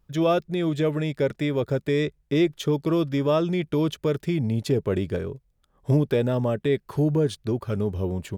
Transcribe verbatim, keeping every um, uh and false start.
રજૂઆતની ઉજવણી કરતી વખતે એક છોકરો દિવાલની ટોચ પરથી નીચે પડી ગયો. હું તેના માટે ખૂબ જ દુઃખ અનુભવું છું.